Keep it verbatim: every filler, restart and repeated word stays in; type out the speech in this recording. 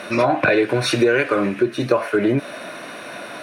Elle est considérée comme une petite orpheline.